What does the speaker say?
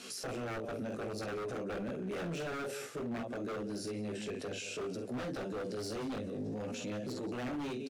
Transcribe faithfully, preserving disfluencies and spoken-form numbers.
stwarzają pewnego rodzaju problemy. Wiem, że w mapach geodezyjnych, czy też w dokumentach geodezyjnych, łącznie z Googlami,